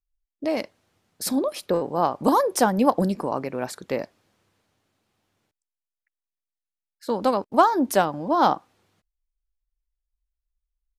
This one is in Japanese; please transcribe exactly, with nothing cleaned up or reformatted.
で、その人はワンちゃんにはお肉をあげるらしくて、そう、だからワンちゃんは、